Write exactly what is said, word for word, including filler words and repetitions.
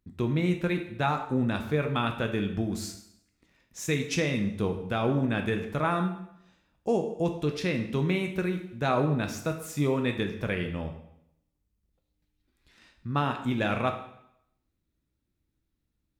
metri da una fermata del bus, seicento da una del tram o ottocento metri da una stazione del treno. Ma il rap-